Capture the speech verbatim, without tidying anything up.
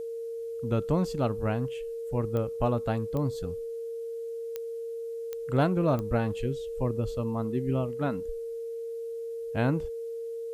The tonsillar branch for the palatine tonsil. Glandular branches for the submandibular gland. And